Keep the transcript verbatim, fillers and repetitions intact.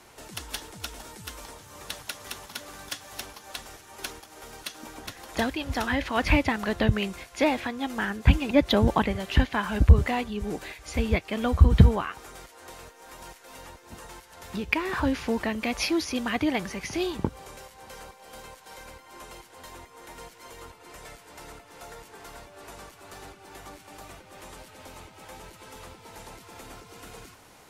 酒店就喺火車站嘅對面，只係瞓一晚。聽日一早我哋就出發去貝加爾湖四日嘅 local tour。而家去附近嘅超市買啲零食先。